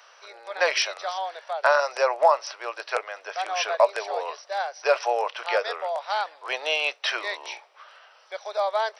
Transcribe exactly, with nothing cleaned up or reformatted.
nations, and their wants will determine the future of the world. Therefore, together, we need to